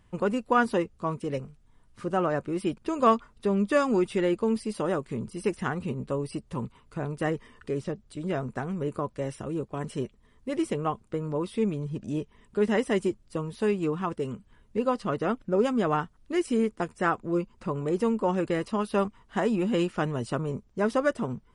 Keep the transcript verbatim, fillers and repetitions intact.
嗰啲關稅降至零。庫德洛又表示，中國仲將會處理公司所有權、知識產權盜竊同強制技術轉讓等美國嘅首要關切。呢啲承諾並冇書面協議，具體細節仲需要敲定。美國財長魯欽又話，呢次突襲會同美中過去嘅磋商喺語氣氛圍上面有所不同，